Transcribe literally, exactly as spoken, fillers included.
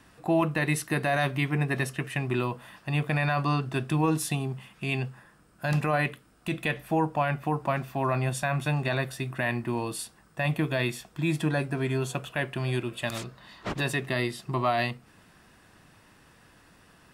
code that is that I've given in the description below, and you can enable the dual SIM in Android KitKat four point four point four on your Samsung Galaxy Grand Duos. Thank you guys. Please do like the video, subscribe to my YouTube channel. That's it guys. Bye bye.